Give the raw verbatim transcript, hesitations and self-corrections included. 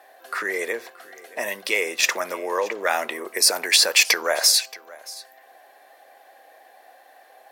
creative, and engaged when the world around you is under such duress.